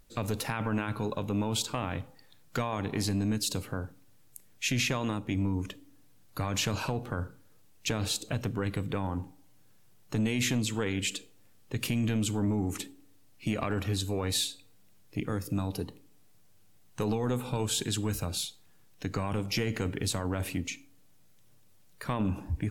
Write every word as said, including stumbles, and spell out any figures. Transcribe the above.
of the tabernacle of the Most High, God is in the midst of her. She shall not be moved. God shall help her, just at the break of dawn. The nations raged, the kingdoms were moved. He uttered his voice, the earth melted. The Lord of hosts is with us. The God of Jacob is our refuge. Come,